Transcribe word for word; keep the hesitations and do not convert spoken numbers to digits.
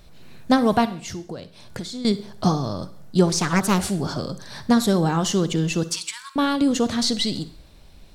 那如果伴侣出轨，可是呃有想要再复合，那所以我要说的就是说，解决了吗？例如说他是不是以